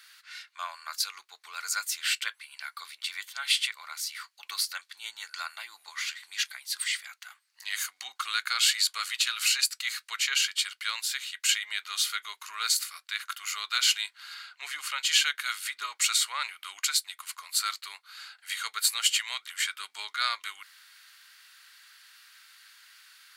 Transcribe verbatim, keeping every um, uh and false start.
Ma on na celu popularyzację szczepień na COVID dziewiętnaście oraz ich udostępnienie dla najuboższych mieszkańców świata. Niech Bóg, lekarz i Zbawiciel wszystkich, pocieszy cierpiących i przyjmie do swego królestwa tych, którzy odeszli, mówił Franciszek w wideoprzesłaniu do uczestników koncertu. W ich obecności modlił się do Boga, aby